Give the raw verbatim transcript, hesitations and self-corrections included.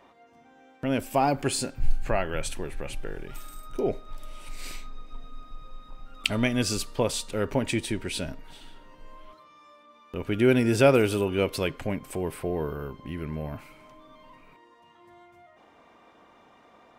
We only have five percent progress towards prosperity. Cool. Our maintenance is plus, or zero point two two percent. So if we do any of these others, it'll go up to like zero point four four or even more.